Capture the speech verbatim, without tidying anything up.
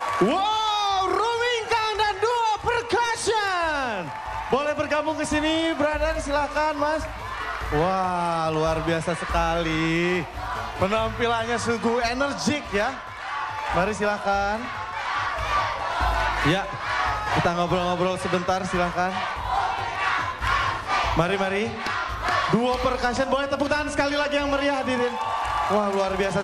Wow, Rumingkang dan Duo Percussion. Boleh bergabung ke sini, brother, silakan, Mas. Wah, luar biasa sekali. Penampilannya sungguh energik ya. Mari silakan. Ya, kita ngobrol-ngobrol sebentar, silakan. Mari, mari. Duo Percussion, boleh tepuk tangan sekali lagi yang meriah, hadirin. Wah, luar biasa.